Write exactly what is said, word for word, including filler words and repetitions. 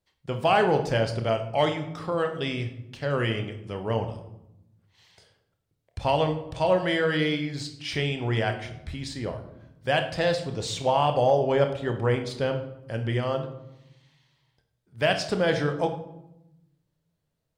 the viral test about are you currently carrying the Rona? Poly polymerase chain reaction, P C R. That test with the swab all the way up to your brainstem and beyond, that's to measure, oh,